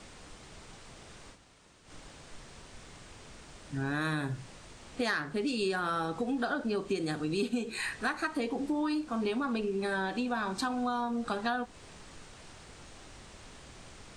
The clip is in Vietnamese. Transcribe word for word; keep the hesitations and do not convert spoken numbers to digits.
À, thế à? Thế thì, ờ, cũng đỡ được nhiều tiền nhỉ? Bởi vì rác hát thế cũng vui, còn nếu mà mình, ờ, đi vào trong, ơ, quán kara